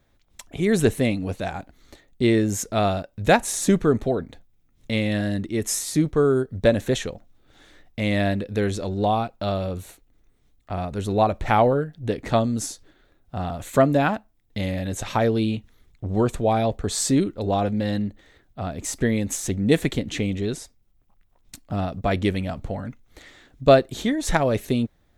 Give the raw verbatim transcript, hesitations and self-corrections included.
here's the thing with that is uh, that's super important and it's super beneficial. And there's a lot of uh, there's a lot of power that comes uh, from that, and it's a highly worthwhile pursuit. A lot of men uh, experience significant changes uh, by giving up porn. But here's how I think